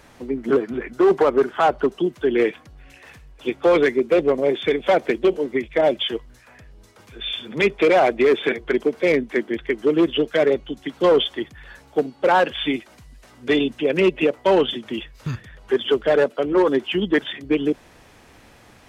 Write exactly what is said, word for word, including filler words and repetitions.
dopo aver fatto tutte le, le cose che devono essere fatte, dopo che il calcio smetterà di essere prepotente perché voler giocare a tutti i costi, comprarsi dei pianeti appositi per giocare a pallone, chiudersi in delle